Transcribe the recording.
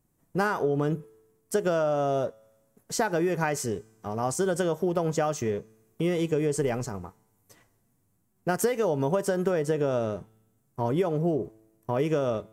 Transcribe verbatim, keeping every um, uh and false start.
那我们这个下个月开始啊，老师的这个互动教学，因为一个月是两场嘛，那这个我们会针对这个哦用户哦一个